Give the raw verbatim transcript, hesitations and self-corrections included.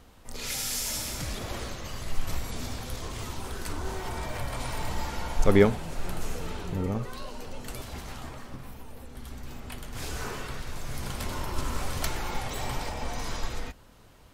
Zabiję. Dobra.